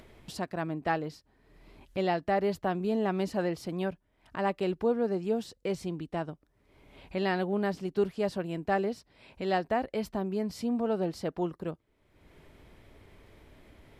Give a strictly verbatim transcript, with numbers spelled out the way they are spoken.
sacramentales. El altar es también la mesa del Señor, a la que el pueblo de Dios es invitado. En algunas liturgias orientales, el altar es también símbolo del sepulcro.